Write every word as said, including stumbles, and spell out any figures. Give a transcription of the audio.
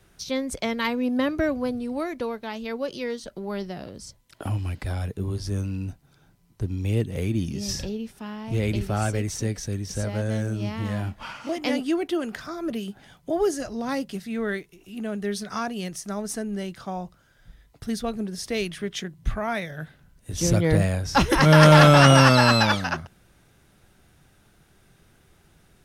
And I remember when you were a door guy here, what years were those? Oh my God, it was in the mid eighties. Yeah, eighty-five. Yeah, eighty-five, eighty-six, eighty-seven. Yeah. yeah. Well, now you were doing comedy. What was it like if you were, you know, there's an audience and all of a sudden they call, please welcome to the stage, Richard Pryor. It Junior. sucked ass. uh.